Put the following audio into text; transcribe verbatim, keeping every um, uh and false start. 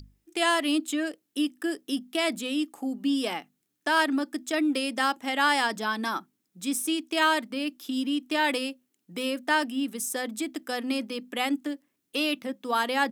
तेहारें च इक इक्कै जेही खूबी ऐ धार्मक झंडे दा फैह्राया जाना जिस्सी तेहार दे खीरी ध्याड़े देवता गी विसर्जित करने दे परैंत्त हेठ तोआरेआ